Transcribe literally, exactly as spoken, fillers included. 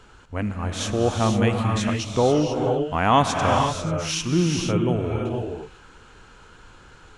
When I saw her making such dole, I asked her who slew her lord.